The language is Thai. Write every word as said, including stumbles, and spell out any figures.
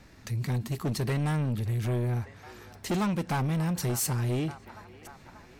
ถึงการที่คุณจะได้นั่งอยู่ในเรือที่ล่องไปตามแม่น้ำใส